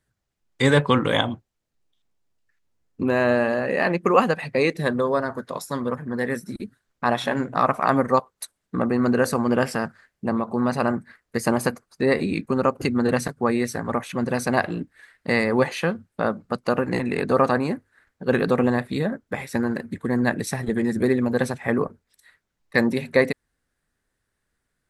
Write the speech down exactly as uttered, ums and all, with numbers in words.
ايه ده كله يا عم؟ ما يعني كل واحدة بحكايتها، اللي هو أنا كنت أصلا بروح المدارس دي علشان أعرف أعمل ربط ما بين مدرسة ومدرسة. لما أكون مثلا في سنة ستة ابتدائي يكون ربطي بمدرسة كويسة، ما أروحش مدرسة نقل آه وحشة، فبضطر أنقل لإدارة تانية غير الإدارة اللي أنا فيها، بحيث إن يكون النقل سهل بالنسبة لي للمدرسة الحلوة. كان دي حكايتي.